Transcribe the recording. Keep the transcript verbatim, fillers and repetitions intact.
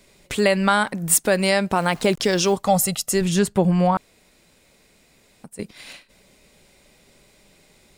pleinement disponible pendant quelques jours consécutifs juste pour moi. T'sais.